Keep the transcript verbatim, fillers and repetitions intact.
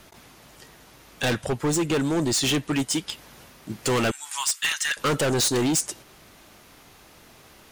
Elle propose également des sujets politiques dans la mouvance internationaliste